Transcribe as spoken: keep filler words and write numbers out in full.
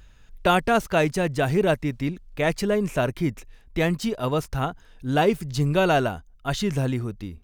टाटा स्कायच्या जाहिरातीतील कॅचलाईनसारखीच त्यांची अवस्था लाईफ झिंगालाला अशी झाली होती.